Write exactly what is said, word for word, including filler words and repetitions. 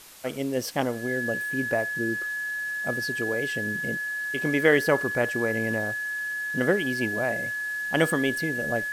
like in this kind of weird like feedback loop of a situation, it it can be very self-perpetuating in a in a very easy way. I know for me too that like